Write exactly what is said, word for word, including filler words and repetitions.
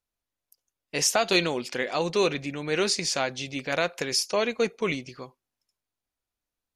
È stato inoltre autore di numerosi saggi di carattere storico e politico.